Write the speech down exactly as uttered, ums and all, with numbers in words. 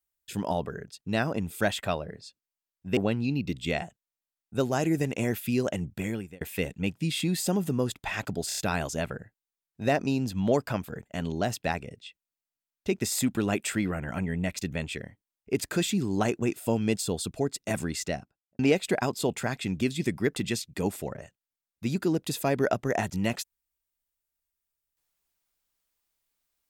From Allbirds, now in fresh colors. They when you need to jet. The lighter-than-air feel and barely-there fit make these shoes some of the most packable styles ever. That means more comfort and less baggage. Take the super light Tree Runner on your next adventure. Its cushy, lightweight foam midsole supports every step, and the extra outsole traction gives you the grip to just go for it. The eucalyptus fiber upper adds next